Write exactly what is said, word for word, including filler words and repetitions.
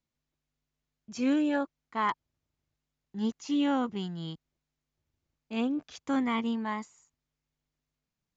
じゅうよっか日曜日に延期となります。